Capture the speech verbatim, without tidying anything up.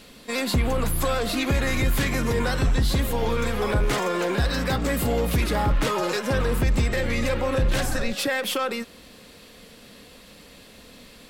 If she wanna fuck, she better get figures, man. I did this shit for a living, I know it, man. I just got paid for a feature, I blow it. It's one hundred fifty, they be up on the dress to these trap shorties.